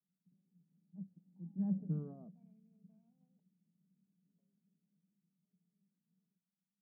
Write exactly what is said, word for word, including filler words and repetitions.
Dress her up.